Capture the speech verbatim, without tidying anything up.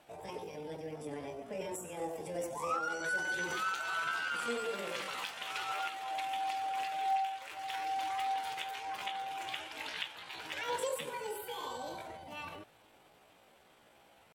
Thank you, I'm glad you enjoyed it. Put your hands together for Joe Esposito this afternoon.